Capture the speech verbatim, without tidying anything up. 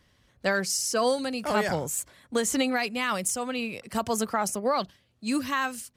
There are so many couples oh, yeah. listening right now and so many couples across the world. You have